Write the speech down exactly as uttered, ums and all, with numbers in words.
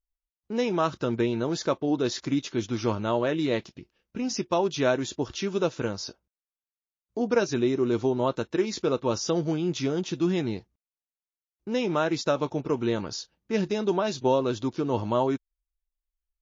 Neymar também não escapou das críticas do jornal L'Équipe, principal diário esportivo da França. O brasileiro levou nota três pela atuação ruim diante do Rennes. Neymar estava com problemas, perdendo mais bolas do que o normal e